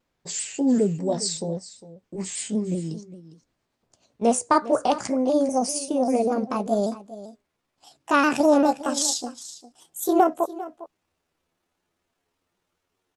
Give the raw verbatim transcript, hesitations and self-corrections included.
sous le boisseau ou sous le lit. N'est-ce pas pour être mise sur le lampadaire? Car rien n'est caché, sinon pour